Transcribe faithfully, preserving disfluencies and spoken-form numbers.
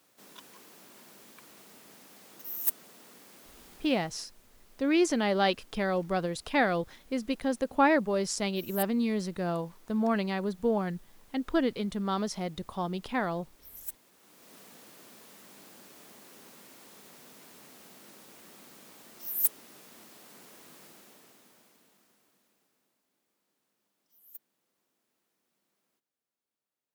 P S The reason I like Carol Brothers' Carol is because the choir boys sang it eleven years ago, the morning I was born, and put it into Mama's head to call me Carol.